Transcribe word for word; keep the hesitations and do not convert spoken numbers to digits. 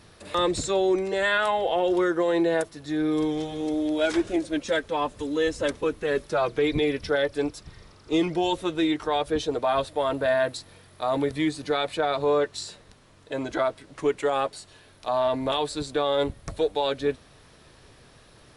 Um, so now all we're going to have to do, everything's been checked off the list. I put that uh, bait-mate attractant in both of the crawfish and the biospawn bags. Um, we've used the drop shot hooks and the drop put drops. Um, mouse is done, football jig.